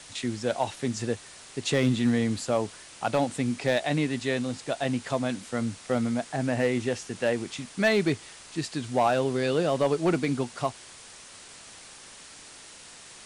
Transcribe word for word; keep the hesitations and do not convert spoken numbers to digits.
she was uh, off into the, the changing room. So I don't think uh, any of the journalists got any comment from, from Emma Hayes yesterday, which is maybe just as wild, really, although it would have been good cop